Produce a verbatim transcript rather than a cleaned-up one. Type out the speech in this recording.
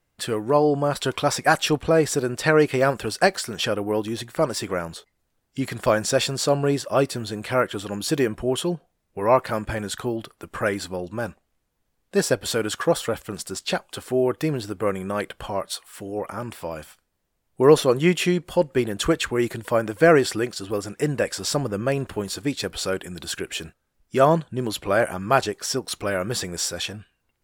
to a Rolemaster Classic actual play set in Terry K. Amthor's excellent Shadow World using Fantasy Grounds. You can find session summaries, items and characters on Obsidian Portal, where our campaign is called The Praise of Old Men. This episode is cross-referenced as Chapter four, Demons of the Burning Night, Parts four and five. We're also on YouTube, Podbean and Twitch, where you can find the various links as well as an index of some of the main points of each episode in the description. Jan, Numel's player, and Magic, Silk's player, are missing this session.